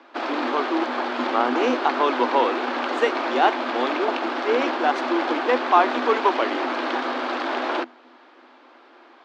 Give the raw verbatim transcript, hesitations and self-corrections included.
সিংহটো ইমানেই আহল বহল যে ইয়াত মই মোৰ গোটেই ক্লাছটোৰ সৈতে পাৰ্টি কৰিব পাৰিম।